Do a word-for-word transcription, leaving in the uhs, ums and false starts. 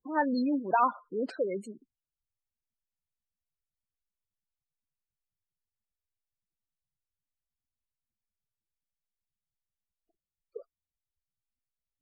它离五道湖特别近。